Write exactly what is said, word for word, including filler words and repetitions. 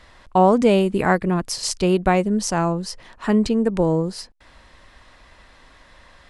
All day the Argonauts stayed by themselves, hunting the bulls.